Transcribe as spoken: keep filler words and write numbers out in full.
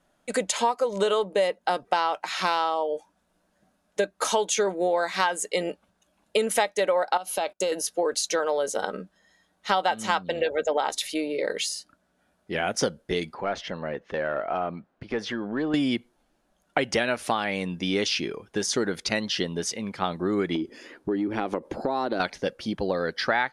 you could talk a little bit about how the culture war has in, infected or affected sports journalism, how that's mm. happened over the last few years. Yeah, that's a big question right there, um, because you're really identifying the issue, this sort of tension, this incongruity, where you have a product that people are attracted